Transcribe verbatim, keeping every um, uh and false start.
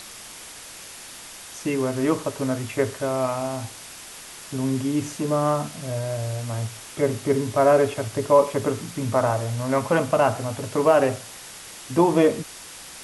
Sì, guarda, io ho fatto una ricerca lunghissima, eh, ma per, per imparare certe cose, cioè per imparare, non le ho ancora imparate, ma per trovare dove